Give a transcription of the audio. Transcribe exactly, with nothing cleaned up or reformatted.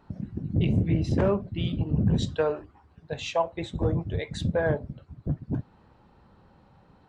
If we serve tea in crystal, the shop is going to expand.